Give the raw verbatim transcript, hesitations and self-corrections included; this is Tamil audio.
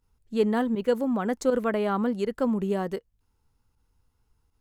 என்னால் மிகவும் மனச்சோர்வடையாமல் இருக்க முடியாது